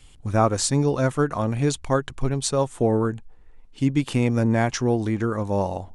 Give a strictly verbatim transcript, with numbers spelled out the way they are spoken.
Without a single effort on his part to put himself forward, he became the natural leader of all.